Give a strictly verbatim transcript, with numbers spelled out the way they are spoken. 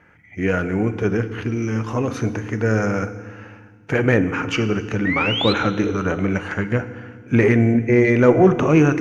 يعني وأنت داخل خلاص أنت كده في أمان، ما حدش يقدر يتكلّم معاك ولا حد يقدر يعمل لك حاجة، لإن لو قُلت أي هت